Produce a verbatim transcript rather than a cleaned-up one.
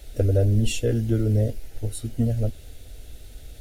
C'est à Madame Michèle Delaunay, pour soutenir l'amendement.